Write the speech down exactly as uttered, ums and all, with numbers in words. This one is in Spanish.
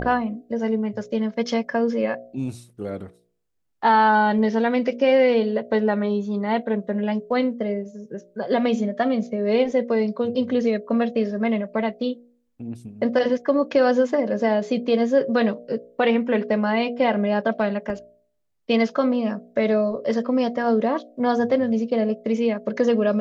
caben, los alimentos tienen fecha de caducidad. Mm, claro. Ah, no es solamente que la, pues la medicina de pronto no la encuentres, es- la, la medicina también se ve, se puede inclu- inclusive convertirse en veneno para ti. Ujú. Entonces, ¿cómo qué vas a hacer? O sea, si tienes, eh, bueno, eh, por ejemplo, el tema de quedarme atrapada en la casa. Tienes comida, pero esa comida te va a durar, no vas a tener ni siquiera electricidad porque seguramente